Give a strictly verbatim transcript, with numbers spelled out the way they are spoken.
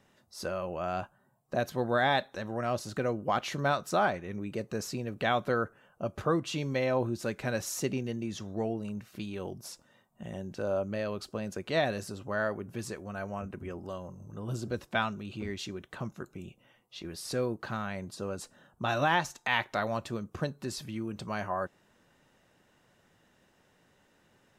So uh, that's where we're at. Everyone else is going to watch from outside. And we get the scene of Gowther approaching Mael, who's like kind of sitting in these rolling fields. And uh, Mael explains like, yeah, this is where I would visit when I wanted to be alone. When Elizabeth found me here, she would comfort me. She was so kind. So as my last act, I want to imprint this view into my heart.